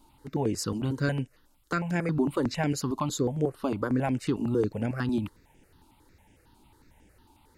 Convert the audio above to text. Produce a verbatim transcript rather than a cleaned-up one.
tuổi sống đơn thân, tăng hai mươi bốn phần trăm so với con số một phẩy ba mươi lăm triệu người của năm hai nghìn